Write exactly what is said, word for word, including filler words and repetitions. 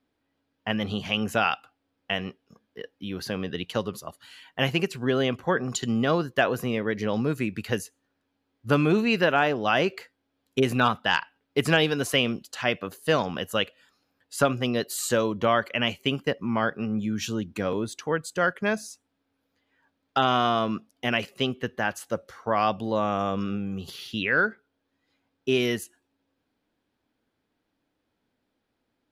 and then he hangs up, and you assume that he killed himself. And I think it's really important to know that that was in the original movie, because the movie that I like is not that. It's not even the same type of film. It's like something that's so dark. And I think that Martin usually goes towards darkness. Um, and I think that that's the problem here is